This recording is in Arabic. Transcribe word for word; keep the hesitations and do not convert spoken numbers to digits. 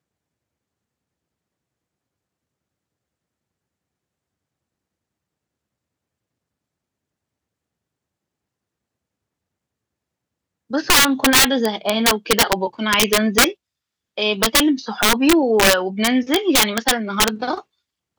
بُص، هو لمّا باكون قاعدة زهقانة وكده أو باكون عايزة أنزل، آآ باكلّم صحابي و وبننزل، يعني مثلًا النهارده